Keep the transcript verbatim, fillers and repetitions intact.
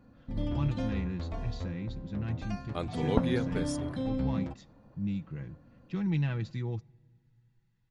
One of Mailer's essays, it was a nineteen fifty-seven essay, The White Negro. Joining me now is the author